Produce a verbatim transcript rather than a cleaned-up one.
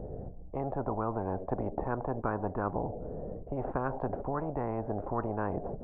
into the wilderness to be tempted by the devil. He fasted forty days and forty nights,